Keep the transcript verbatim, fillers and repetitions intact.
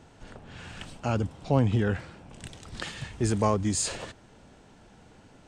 Uh, the point here is about this